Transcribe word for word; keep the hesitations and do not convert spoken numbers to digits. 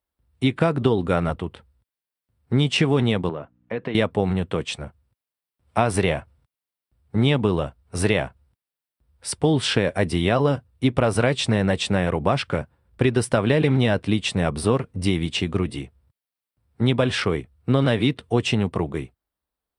И как долго она тут? Ничего не было, это я помню точно. А зря. Не было, зря. Сползшее одеяло и прозрачная ночная рубашка предоставляли мне отличный обзор девичьей груди. Небольшой, но на вид очень упругой.